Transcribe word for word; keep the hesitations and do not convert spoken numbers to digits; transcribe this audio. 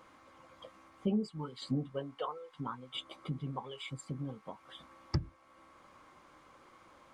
Things worsened when Donald managed to demolish a signal box.